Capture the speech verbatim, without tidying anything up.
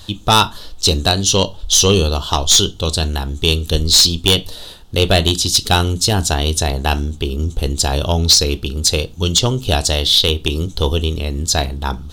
一八，简单说，所有的好事都在南边跟西边。礼拜二这一天，正财在南边，偏财往西边找，文昌徛在西边，桃花人缘在南